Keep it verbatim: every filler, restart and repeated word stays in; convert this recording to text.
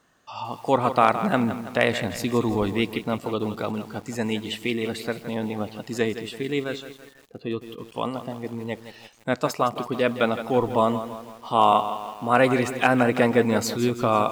a korhatár nem teljesen szigorú, hogy végképp nem fogadunk el, mondjuk ha tizennégy és fél éves szeretné jönni, vagy ha tizenhét és fél éves, tehát hogy ott, ott vannak engedmények. Mert azt láttuk, hogy ebben a korban, ha már egyrészt elmerik engedni a szülők a